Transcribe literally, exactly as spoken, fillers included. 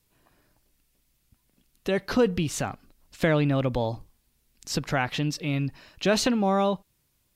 There could be some fairly notable subtractions in Justin Morrow.